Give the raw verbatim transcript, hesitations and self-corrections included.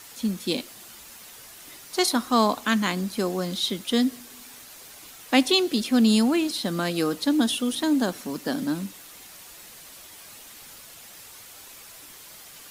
境界。这时候阿难就问世尊：白金比丘尼为什么有这么殊胜的福德呢？